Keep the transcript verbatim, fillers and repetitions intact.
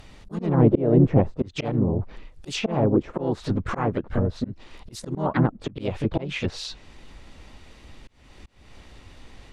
When an ideal interest is general, the share which falls to the private person is the more apt to be efficacious.